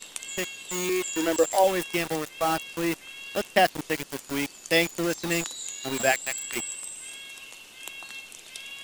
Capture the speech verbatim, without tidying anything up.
pick these. Remember, always gamble responsibly. Let's catch some tickets this week. Thanks for listening. We'll be back next week.